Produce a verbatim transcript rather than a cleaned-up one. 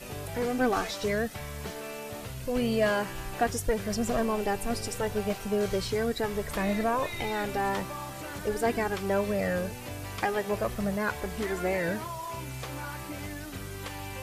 I remember last year, we uh, got to spend Christmas at my mom and dad's house just like we get to do this year, which I'm excited about, and uh, it was like out of nowhere. I like woke up from a nap and he was there.